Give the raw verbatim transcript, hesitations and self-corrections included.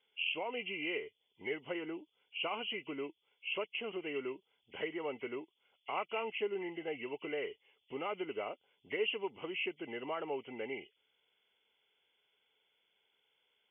స్వామీజీయే నిర్భయులు, సాహసికులు, స్వచ్ఛ హృదయులు, ధైర్యవంతులు, ఆకాంక్షలు నిండిన యువకులే పునాదులుగా దేశపు భవిష్యత్తు నిర్మాణమవుతుందని